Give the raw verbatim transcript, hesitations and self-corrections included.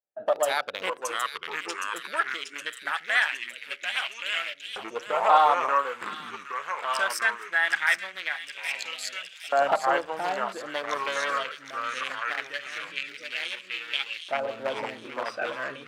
But like, it's happening. It, it's, it's happening. It's, it's, it's working, and it's not bad. Like, what the hell? You know what I mean? What the hell? Um, you know what I mean? What the hell? So since then, I've only gotten to play a couple of times, and they were very like mundane projects and games. Like I haven't even got like Resident Evil seven or anything.